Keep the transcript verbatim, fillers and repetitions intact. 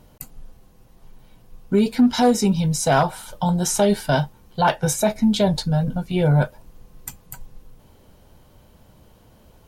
Recomposing himself on the sofa like the second gentleman of Europe.